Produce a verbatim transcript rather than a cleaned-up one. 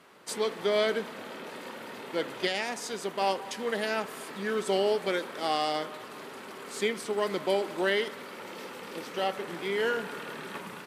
Look good. The gas is about two and a half years old, but it uh, seems to run the boat great. Let's drop it in gear.